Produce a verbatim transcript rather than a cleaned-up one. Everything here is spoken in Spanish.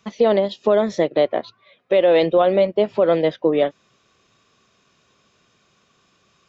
Estas operaciones fueron secretas, pero eventualmente fueron descubiertas.